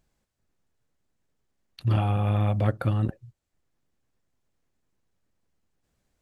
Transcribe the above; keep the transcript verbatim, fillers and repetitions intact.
Ah, bacana.